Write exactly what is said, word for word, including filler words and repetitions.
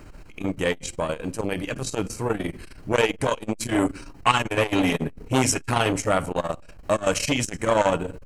engaged by it until maybe episode three, where it got into, I'm an alien, he's a time traveler, uh, she's a god,